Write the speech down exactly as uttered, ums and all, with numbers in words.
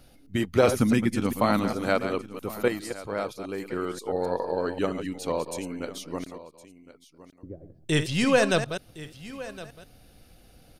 be blessed to make it to the finals and have the, the face perhaps the Lakers or or a young Utah team that's running. If you end up, if you end up.